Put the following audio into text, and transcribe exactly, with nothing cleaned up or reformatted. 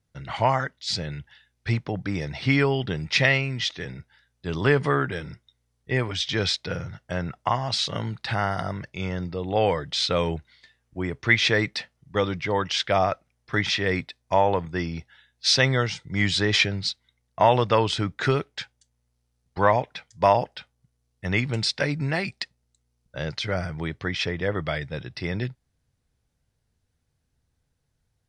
and hearts and people being healed and changed and delivered. And it was just a, an awesome time in the Lord. So we appreciate Brother George Scott, appreciate all of the singers, musicians, all of those who cooked, brought, bought, and even stayed and ate. That's right. We appreciate everybody that attended.